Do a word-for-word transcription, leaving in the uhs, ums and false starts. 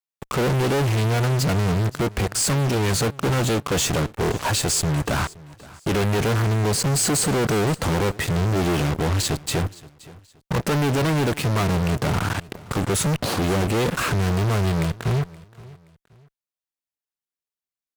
그런 일을 행하는 자는 그 백성 중에서 끊어질 것이라고 하셨습니다. 이런 일을 하는 것은 스스로를 더럽히는 일이라고 하셨죠. 어떤 이들은 이렇게 말합니다. 그것은 구약의 하나님 아닙니까?